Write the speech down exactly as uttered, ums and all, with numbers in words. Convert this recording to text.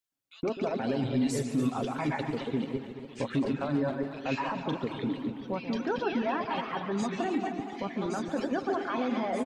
يطلق عليه اسم الحب التركي، وفي إيطاليا الحب التركي، وفي تونس الحب المصري، وفي مصر يطلق عليها